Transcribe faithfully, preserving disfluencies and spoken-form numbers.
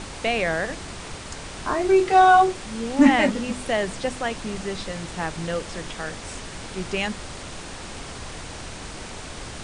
Fair. Hi, Rico. Yeah, he says, just like musicians have notes or charts, do dance